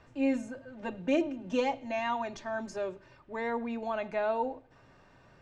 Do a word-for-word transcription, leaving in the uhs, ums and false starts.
Is the big get now in terms of where we want to go